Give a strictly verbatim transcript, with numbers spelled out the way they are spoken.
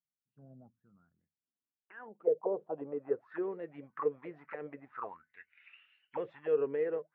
emozionale, anche a costo di mediazione e di improvvisi cambi di fronte. Monsignor Romero,